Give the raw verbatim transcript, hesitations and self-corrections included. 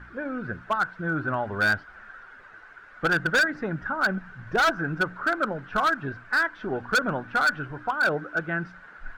News and Fox News and all the rest. But at the very same time, dozens of criminal charges, actual criminal charges, were filed against